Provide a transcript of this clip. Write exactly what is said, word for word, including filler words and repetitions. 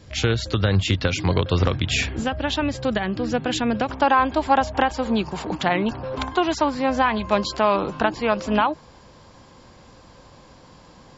Czy studenci też mogą to zrobić? Zapraszamy studentów, zapraszamy doktorantów oraz pracowników uczelni, którzy są związani bądź to pracujący naukowo.